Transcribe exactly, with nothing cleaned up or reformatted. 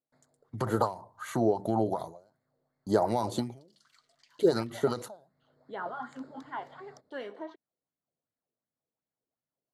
不知道，恕我孤陋寡闻。仰望星空，这能吃个菜？仰望星空，嗨，它是对，它是。